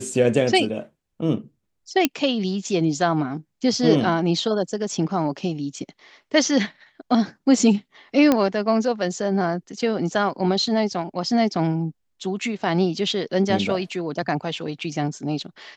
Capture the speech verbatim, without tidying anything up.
喜欢这样子的。嗯，所以可以理解，你知道吗？就是啊、呃，你说的这个情况我可以理解，但是呃不行，因为我的工作本身呢，就你知道，我们是那种我是那种逐句翻译，就是人家明白。说一句，我就赶快说一句这样子那种。